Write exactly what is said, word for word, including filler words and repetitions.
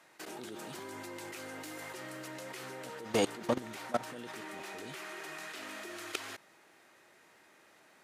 ಈ ರೀತಿ ಮತ್ತೆ ಬ್ಯಾಕ್ ಬಂದು ಬುಕ್ ಮಾರ್ಕ್ನಲ್ಲಿ ಕ್ಲಿಕ್ ಮಾಡ್ಕೊಳ್ಳಿ.